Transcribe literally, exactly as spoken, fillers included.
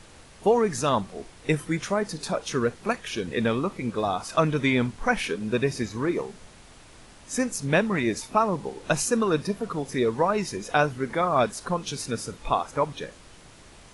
For example, if we try to touch a reflection in a looking glass under the impression that it is real. Since memory is fallible, a similar difficulty arises as regards consciousness of past objects.